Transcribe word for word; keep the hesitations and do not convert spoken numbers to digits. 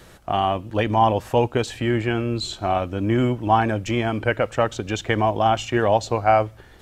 uh, late model Focus Fusions. Uh, the new line of G M pickup trucks that just came out last year also have